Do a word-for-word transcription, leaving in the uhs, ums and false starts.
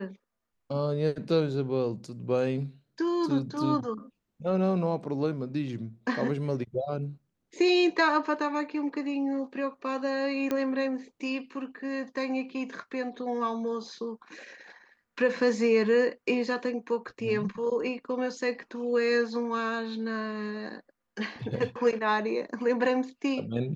Olha, então, Isabel, tudo bem? Tudo, Tudo, tudo. tudo. Não, não, não há problema, diz-me. Estavas-me a ligar? Sim, estava aqui um bocadinho preocupada e lembrei-me de ti porque tenho aqui de repente um almoço para fazer e já tenho pouco Hum? tempo e como eu sei que tu és um as na, na culinária, lembrei-me de ti. Também,